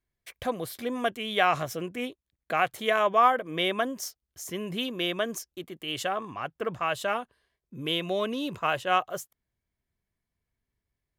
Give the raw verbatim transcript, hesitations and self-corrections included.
अष्टमुस्लिम्मतीयाः सन्ति, काथियावाड् मेमन्स्, सिन्धीमेमन्स् इति तेषां मातृभाषा मेमोनीभाषा अस्ति।